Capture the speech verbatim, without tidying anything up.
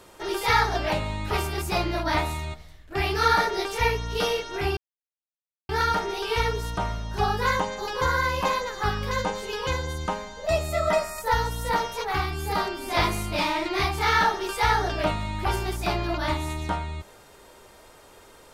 We celebrate Christmas in the West. Bring on the turkey, bring on the yams, cold apple pie and hot country hams. Mix it with salsa to add some zest, and that's how we celebrate Christmas in the West.